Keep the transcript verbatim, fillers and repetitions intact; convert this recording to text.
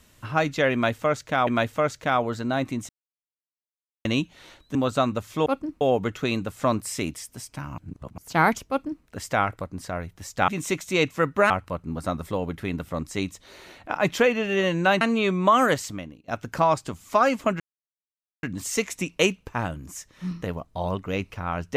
Hi Jerry, my first car, my first car was in nineteen seventy. Then was on the floor button. between the front seats. The start button. Start button. The start button. Sorry, the start. nineteen sixty-eight for a brand start button was on the floor between the front seats. I traded it in a brand new Morris Mini at the cost of five hundred and sixty-eight pounds. They were all great cars.